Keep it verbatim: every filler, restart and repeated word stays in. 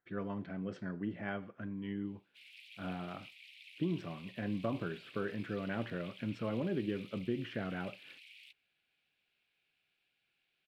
if you're a longtime listener, we have a new uh, theme song and bumpers for intro and outro. And so I wanted to give a big shout out